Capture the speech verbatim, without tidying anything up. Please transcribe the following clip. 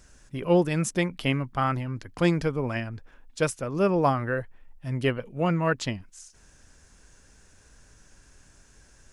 The old instinct came upon him to cling to the land just a little longer and give it one more chance.